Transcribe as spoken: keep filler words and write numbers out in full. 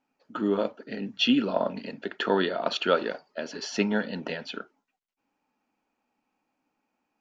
Grew up in Geelong in Victoria, Australia as a singer and dancer.